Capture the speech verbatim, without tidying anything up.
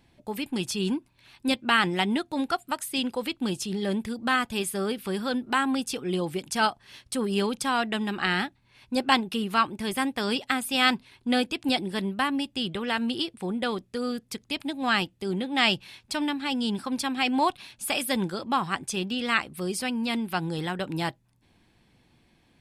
covid mười chín. Nhật Bản là nước cung cấp vaccine covid mười chín lớn thứ ba thế giới với hơn ba mươi triệu liều viện trợ, chủ yếu cho Đông Nam Á. Nhật Bản kỳ vọng thời gian tới a sê an, nơi tiếp nhận gần ba mươi tỷ đô la Mỹ vốn đầu tư trực tiếp nước ngoài từ nước này trong năm hai nghìn không trăm hai mươi mốt sẽ dần gỡ bỏ hạn chế đi lại với doanh nhân và người lao động Nhật.